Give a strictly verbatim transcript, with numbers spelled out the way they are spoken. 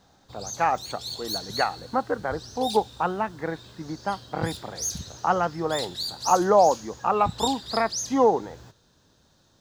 la caccia, quella legale, ma per dare sfogo all'aggressività repressa, alla violenza, all'odio, alla frustrazione.